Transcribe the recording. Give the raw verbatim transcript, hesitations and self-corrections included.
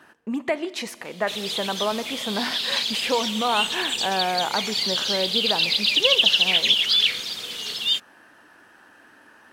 металлической, даже если она была написана еще на э, обычных э, деревянных инструментах. Э,